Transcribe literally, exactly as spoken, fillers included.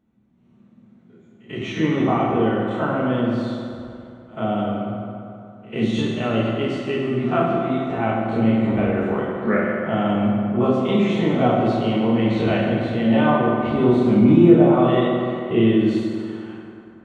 extremely popular tournaments. Um, it's just like it's it would be tough to be to have to make a competitor for it. Right. Um, what's interesting about this game, what makes it I think stand out, what appeals to me about it is